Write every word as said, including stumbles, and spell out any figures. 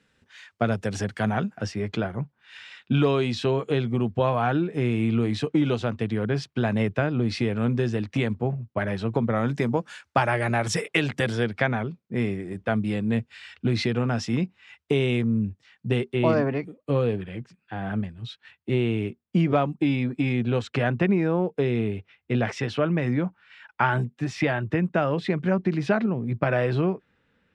para Tercer Canal, así de claro. Lo hizo el Grupo Aval eh, y lo hizo y los anteriores, Planeta, lo hicieron desde el tiempo, para eso compraron el tiempo, para ganarse el Tercer Canal, eh, también eh, lo hicieron así. Eh, de, eh, Odebrecht. Odebrecht, nada menos. Eh, y, va, y, y los que han tenido eh, el acceso al medio han, se han tentado siempre a utilizarlo, y para eso